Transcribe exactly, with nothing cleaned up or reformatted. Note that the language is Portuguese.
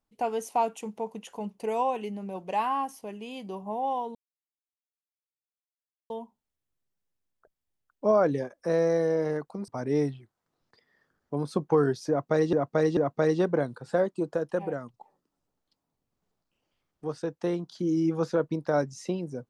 talvez falte um pouco de controle no meu braço ali, do rolo. Olha, é... quando a parede, vamos supor, se a parede, a parede, a parede é branca, certo? E o teto é, é branco. Você tem que, você vai pintar de cinza,